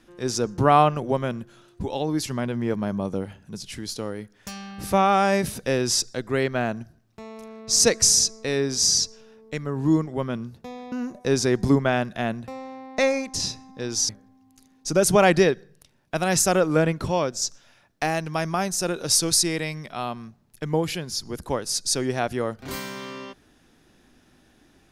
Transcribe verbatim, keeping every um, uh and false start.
is a brown woman who always reminded me of my mother, and it's a true story. Five is a gray man. Six is a maroon woman. Is a blue man, and eight is... So that's what I did. And then I started learning chords, and my mind started associating um, emotions with chords. So you have your...